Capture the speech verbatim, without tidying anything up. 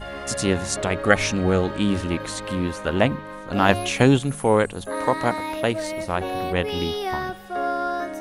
This digression will easily excuse the length, and I have chosen for it as proper a place as I could readily find.